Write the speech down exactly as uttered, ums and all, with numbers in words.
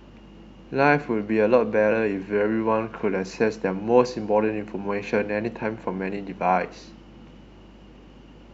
life would be a lot better if everyone could access their most important information anytime from any device